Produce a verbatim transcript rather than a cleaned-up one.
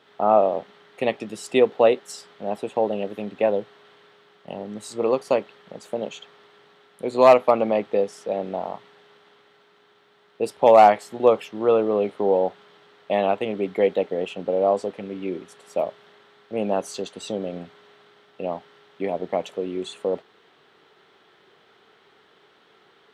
uh, connected to steel plates, and that's what's holding everything together. And this is what it looks like when it's finished. It was a lot of fun to make this, and uh, this poleaxe looks really, really cool, and I think it'd be great decoration, but it also can be used. So, I mean, that's just assuming, you know, you have a practical use for a